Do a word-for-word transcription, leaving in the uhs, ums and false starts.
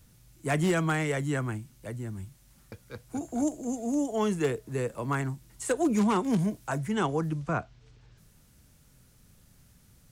Yaji Yamai, Yaji Yamai, Yaji Yamai. Who who who owns the the Omino? So who you want? Who? I do not want the back.